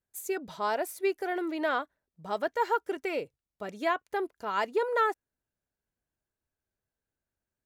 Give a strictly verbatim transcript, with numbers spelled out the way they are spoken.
अस्य भारस्वीकरणं विना भवतः कृते पर्याप्तं कार्यं नास्ति।